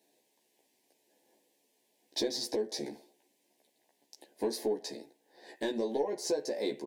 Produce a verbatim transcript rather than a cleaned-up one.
Genesis thirteen, verse fourteen. And the Lord said to Abram,